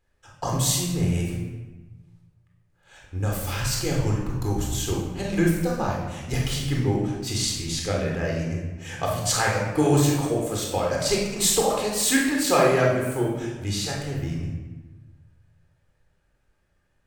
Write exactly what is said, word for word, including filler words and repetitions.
om sin mave. Når far skærer hul på gåsens så, han løfter mig. Jeg kigger må til sviskerne derinde. Og vi trækker gåsekrog for spøj og tænker en stor klat syltetøj, jeg vil få, hvis jeg kan vinde.